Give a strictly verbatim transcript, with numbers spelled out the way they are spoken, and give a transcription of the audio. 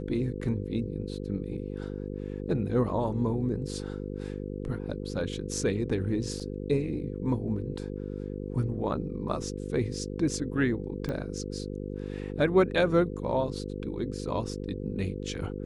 be a convenience to me, and there are moments, perhaps I should say there is a moment, when one must face disagreeable tasks, at whatever cost to exhausted nature.